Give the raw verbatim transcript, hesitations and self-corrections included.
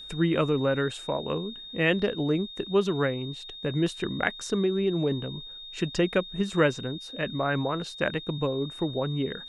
Three other letters followed, and at length it was arranged that Mister Maximilian Wyndham should take up his residence at my monastic abode for one year.